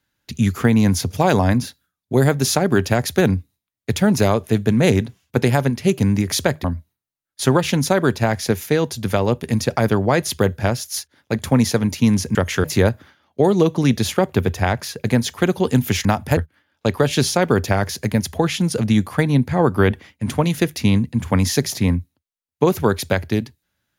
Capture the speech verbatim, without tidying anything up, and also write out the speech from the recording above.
Ukrainian supply lines, where have the cyber attacks been? It turns out they've been made, but they haven't taken the expected form. So Russian cyber attacks have failed to develop into either widespread pests, like twenty seventeen's infrastructure, or locally disruptive attacks against critical infrastructure, not pet, like Russia's cyber attacks against portions of the Ukrainian power grid in twenty fifteen and twenty sixteen. Both were expected